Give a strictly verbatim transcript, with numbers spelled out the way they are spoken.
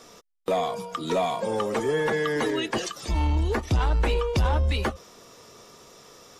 Love, love. Oh, yeah. With the cool, poppy, poppy.